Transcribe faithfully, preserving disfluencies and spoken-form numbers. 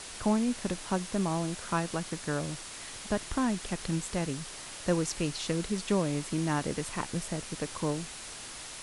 Corny could have hugged them all and cried like a girl, but pride kept him steady, though his face showed his joy as he nodded his hatless head with a cool